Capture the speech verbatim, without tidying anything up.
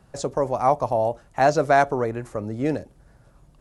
Isopropyl alcohol has evaporated from the unit.